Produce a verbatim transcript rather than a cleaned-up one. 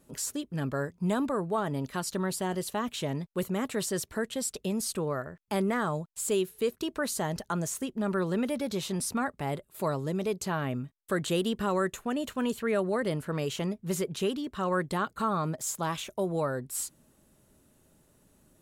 Sleep Number, number one in customer satisfaction with mattresses purchased in-store. And now, save fifty percent on the Sleep Number Limited Edition Smart Bed for a limited time. For J D Power twenty twenty-three award information, visit j d power dot com slash awards.